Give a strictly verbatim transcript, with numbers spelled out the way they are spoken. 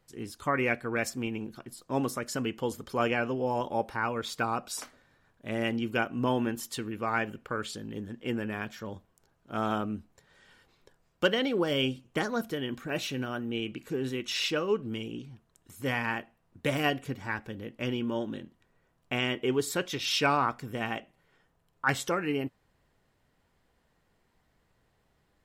is cardiac arrest, meaning it's almost like somebody pulls the plug out of the wall, all power stops, and you've got moments to revive the person in the, in the natural. Um, but anyway, that left an impression on me because it showed me that bad could happen at any moment. And it was such a shock that I started in